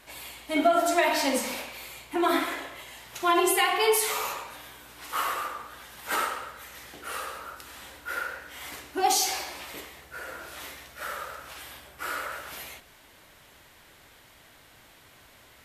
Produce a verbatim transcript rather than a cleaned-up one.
in both directions. Come on, twenty seconds. Push.